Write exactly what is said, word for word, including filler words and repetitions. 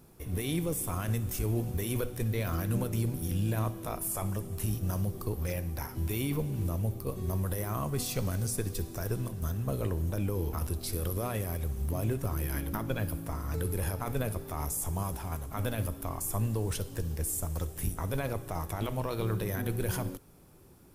ദൈവ സാന്നിധ്യവും ദൈവത്തിന്റെ അനുമതിയും ഇല്ലാത്ത സമൃദ്ധി നമുക്ക് വേണ്ട. ദൈവം നമുക്ക് നമ്മുടെ ആവശ്യമനുസരിച്ച് തരുന്ന നന്മകൾ ഉണ്ടല്ലോ, അത് ചെറുതായാലും വലുതായാലും അതിനകത്ത അനുഗ്രഹം, അതിനകത്ത സമാധാനം, അതിനകത്ത സന്തോഷത്തിന്റെ സമൃദ്ധി, അതിനകത്ത തലമുറകളുടെ അനുഗ്രഹം.